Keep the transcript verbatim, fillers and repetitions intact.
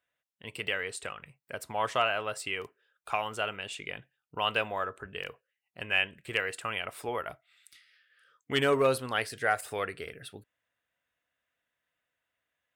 and Kadarius Toney. That's Marshall out of L S U, Collins out of Michigan, Rondale Moore out of Purdue, and then Kadarius Toney out of Florida. We know Roseman likes to draft Florida Gators. We'll